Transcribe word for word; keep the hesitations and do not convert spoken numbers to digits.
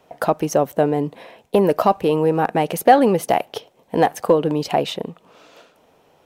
copies of them, and in the copying we might make a spelling mistake, and that's called a mutation.